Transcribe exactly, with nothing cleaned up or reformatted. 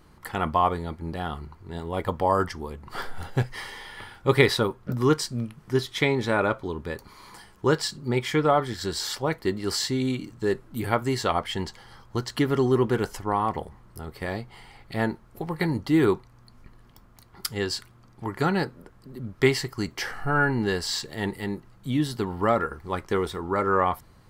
kind of bobbing up and down, you know, like a barge would. Okay, so let's let's change that up a little bit. Let's make sure the object is selected. You'll see that you have these options. Let's give it a little bit of throttle, okay? And what we're going to do is we're going to basically turn this and, and use the rudder, like there was a rudder off